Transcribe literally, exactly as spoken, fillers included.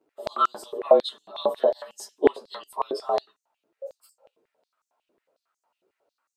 followers of Origin after having supported him for a time.